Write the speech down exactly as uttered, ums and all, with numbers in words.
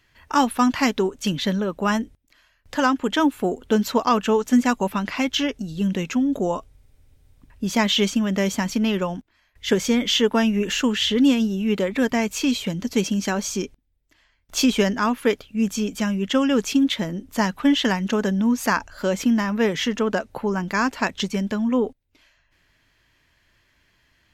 澳方态度谨慎乐观。特朗普政府敦促澳洲增加国防开支以应对中国。以下是新闻的详细内容。首先是关于数十年一遇的热带气旋的最新消息。气旋 Alfred 预计将于周六清晨在昆士兰州的 Noosa 和新南威尔士州的库兰加塔之间登陆。